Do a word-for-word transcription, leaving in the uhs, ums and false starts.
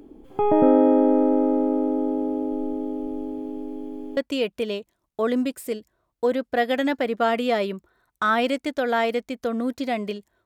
എൺപത്തിഎട്ടിലെ ഒളിമ്പിക്സിൽ ഒരു പ്രകടന പരിപാടിയായും ആയിരത്തിതൊള്ളായിരത്തിതൊണ്ണൂറ്റിരണ്ടിൽ